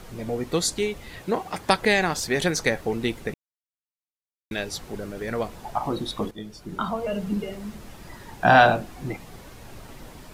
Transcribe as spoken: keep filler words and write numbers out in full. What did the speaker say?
nemovitosti, no a také na svěřenské fondy, které dnes budeme věnovat. Ahoj, Zuzko. Ahoj, dobrý den. Uh, ne.